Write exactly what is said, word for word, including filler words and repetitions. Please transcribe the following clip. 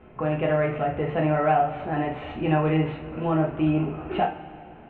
going to get a race like this anywhere else, and it's, you know, it is one of the cha